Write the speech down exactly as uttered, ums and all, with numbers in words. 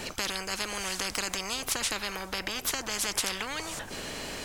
pe rând. Avem unul de grădiniță și avem o bebiță de zece luni.